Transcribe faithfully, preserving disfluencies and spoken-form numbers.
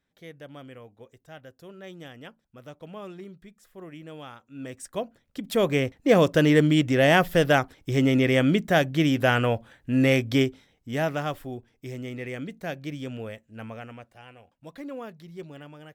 kenda ma mĩrongo ĩtandatũ na inyanya mathako ma Olympics bũrũri-inĩ wa Mexico. Kipchoge nĩ ahotanĩire midira ya fedha ihenya-inĩ rĩa mita ngiri ithano na ĩngĩ ya thahabu ihenya-inĩ rĩa mita ngiri ĩmwe na magana matano. Mwaka-inĩ wa ngiri ĩmwe na magana